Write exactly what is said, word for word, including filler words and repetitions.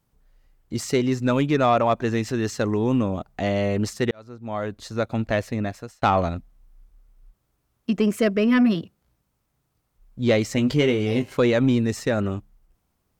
E se eles não ignoram a presença desse aluno, é, misteriosas mortes acontecem nessa sala. E tem que ser bem a Mi. E aí, sem querer, foi a Mi nesse ano.